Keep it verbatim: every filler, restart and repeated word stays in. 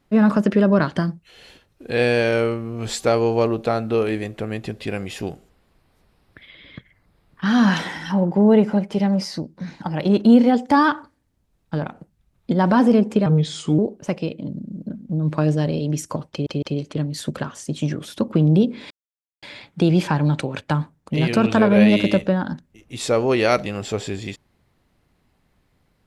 È una cosa più elaborata. Eh, stavo valutando eventualmente un tiramisù. Ah, auguri col tiramisù. Allora, in in realtà, allora, la base del tiramisù, sai che mm, non puoi usare i biscotti del del tiramisù classici, giusto? Quindi devi fare una torta. E Quindi la io torta alla vaniglia che ti ho userei appena... i savoiardi, non so se esistono.